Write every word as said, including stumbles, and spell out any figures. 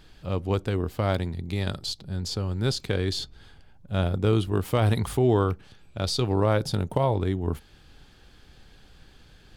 of what they were fighting against. And so in this case, uh, those were fighting for uh, civil rights and equality were